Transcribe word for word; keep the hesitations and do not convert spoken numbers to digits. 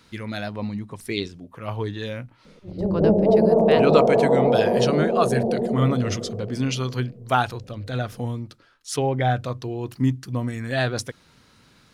írom eleve mondjuk a Facebookra, hogy csak oda pötyögöd be. Oda pötyögöm be, és ami azért tök, mert nagyon sokszor bebizonyosodott, hogy váltottam telefont, szolgáltatót, mit tudom én, elvesztek